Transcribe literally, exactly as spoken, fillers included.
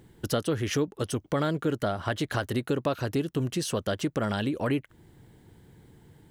खर्चाचो हिशोब अचूकपणान करता हाची खात्री करपाखातीर तुमची स्वताची प्रणाली ऑडिट करात.